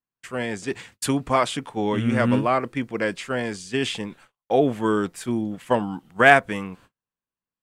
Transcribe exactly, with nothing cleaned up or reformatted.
transit. Tupac Shakur, mm-hmm. you have a lot of people that transition over to from rapping